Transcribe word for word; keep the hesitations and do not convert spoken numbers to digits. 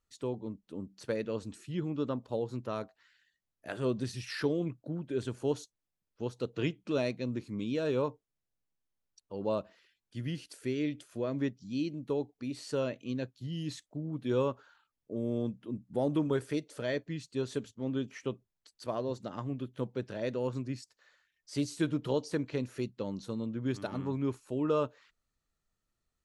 und, und zweitausendvierhundert am Pausentag. Also das ist schon gut, also fast, fast ein Drittel eigentlich mehr, ja. Aber Gewicht fehlt, Form wird jeden Tag besser, Energie ist gut, ja. Und, und wenn du mal fettfrei bist, ja, selbst wenn du jetzt statt zweitausendeinhundert knapp bei dreitausend ist, setzt dir du trotzdem kein Fett an, sondern du wirst mhm. einfach nur voller